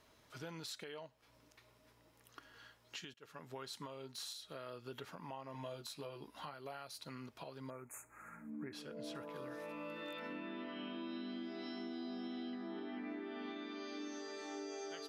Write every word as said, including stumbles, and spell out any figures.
Within the scale, choose different voice modes, uh, the different mono modes, low, high, last, and the poly modes, reset and circular. Next